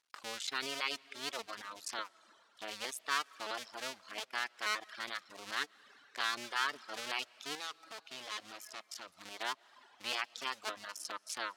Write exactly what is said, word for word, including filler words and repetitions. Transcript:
खोर्सानीलाई पिरो बनाउँछ र यस्ता फलहरू भएका कारखानाहरूमा कामदारहरूलाई किन खोकी लाग्न सक्छ भनेर व्याख्या गर्न सक्छ।